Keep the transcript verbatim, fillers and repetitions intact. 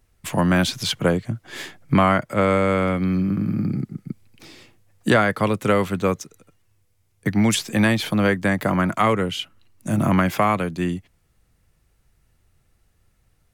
voor mensen te spreken. Maar uh, ja, ik had het erover dat ik moest ineens van de week denken aan mijn ouders en aan mijn vader die